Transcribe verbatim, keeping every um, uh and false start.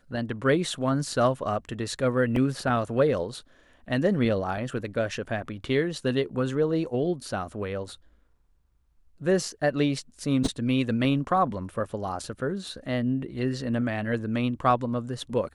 than to brace oneself up to discover New South Wales, and then realize with a gush of happy tears that it was really Old South Wales. This, at least, seems to me the main problem for philosophers, and is in a manner the main problem of this book.